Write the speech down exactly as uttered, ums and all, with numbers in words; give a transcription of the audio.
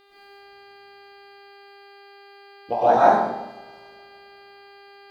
Why?